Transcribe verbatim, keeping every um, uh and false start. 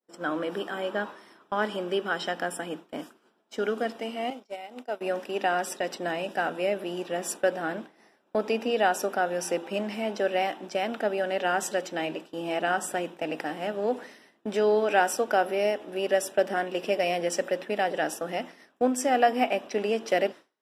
रचनाओं में भी आएगा, और हिंदी भाषा का साहित्य। शुरू करते हैं। जैन कवियों की रास रचनाएं काव्य वीर रस प्रधान होती थी, रासो काव्यों से भिन्न है। जो जैन कवियों ने रास रचनाएं लिखी हैं, रास साहित्य लिखा है, वो जो रासो काव्य वीर रस प्रधान लिखे गए हैं, जैसे पृथ्वीराज रासो है, उनसे अलग है। एक्चुअली ये चरित्र